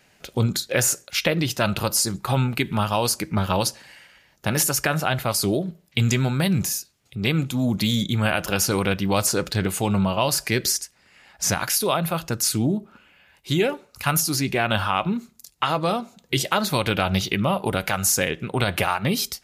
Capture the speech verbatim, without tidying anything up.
und es ständig dann trotzdem, komm, gib mal raus, gib mal raus, dann ist das ganz einfach so, in dem Moment, in dem du die E-Mail-Adresse oder die WhatsApp-Telefonnummer rausgibst, sagst du einfach dazu, hier kannst du sie gerne haben, aber ich antworte da nicht immer oder ganz selten oder gar nicht.